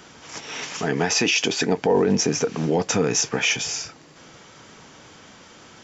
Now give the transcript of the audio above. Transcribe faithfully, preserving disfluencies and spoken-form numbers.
My message to Singaporeans is that water is precious.